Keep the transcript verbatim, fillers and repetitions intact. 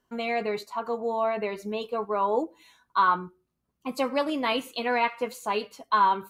there. There's tug of war. There's make a row. Um, it's a really nice interactive site um,